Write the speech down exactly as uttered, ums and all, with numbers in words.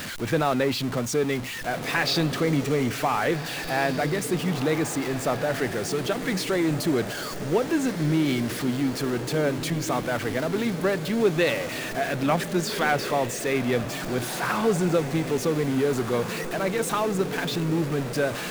within our nation concerning uh, Passion twenty twenty-five, and I guess the huge legacy in South Africa. So jumping straight into it, what does it mean for you to return to South Africa? And I believe, Brett, you were there at Loftus Versfeld Stadium with thousands of people so many years ago. And I guess how does the Passion movement uh,